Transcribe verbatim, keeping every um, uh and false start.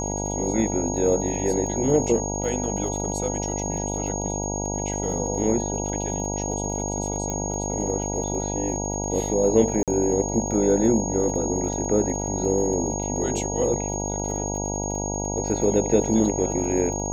Oui, ils peuvent dire l'hygiène et tout, non pas. Pas une ambiance comme ça, mais tu vois, tu mets juste un jacuzzi. Mais tu fais un, oui, un très quali. Je pense en fait, ce serait ça le best. Ouais, je pense aussi. Enfin, par exemple, un couple peut y aller, ou bien, par exemple, je sais pas, des cousins euh, qui vont. Oui, tu vois, ah, qui... exactement. Donc, que ça soit adapté à tout le monde, quoi, que j'ai.